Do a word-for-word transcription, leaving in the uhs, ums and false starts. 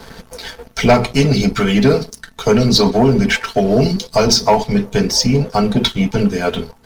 Plug-in-Hybride können sowohl mit Strom als auch mit Benzin angetrieben werden.